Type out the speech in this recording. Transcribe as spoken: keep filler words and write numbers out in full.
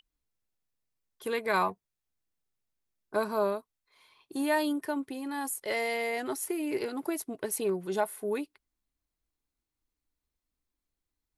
Que legal. Aham. E aí em Campinas, é, eu não sei, eu não conheço, assim, eu já fui.